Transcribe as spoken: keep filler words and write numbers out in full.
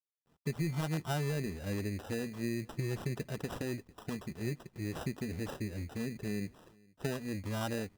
If you haven't already, I would encourage you to listen to episode twenty-eight, The Secret History of Great Britain, Kurt Wood Bladder,